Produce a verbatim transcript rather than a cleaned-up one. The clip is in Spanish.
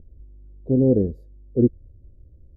Colores.